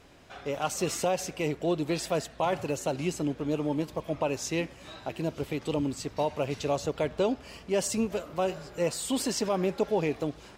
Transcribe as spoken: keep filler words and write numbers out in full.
É, acessar esse Q R Code e ver se faz parte dessa lista no primeiro momento para comparecer aqui na Prefeitura Municipal para retirar o seu cartão, e assim vai é, sucessivamente ocorrer. Então,